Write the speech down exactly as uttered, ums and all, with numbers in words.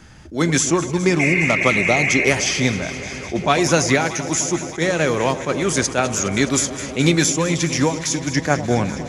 O emissor número um na atualidade é a China. O país asiático supera a Europa e os Estados Unidos em emissões de dióxido de carbono.